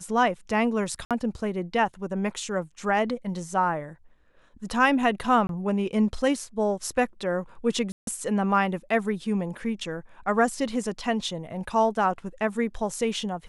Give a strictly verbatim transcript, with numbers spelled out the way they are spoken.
life, Danglars contemplated death with a mixture of dread and desire. The time had come when the implacable spectre, which exists in the mind of every human creature, arrested his attention and called out with every pulsation of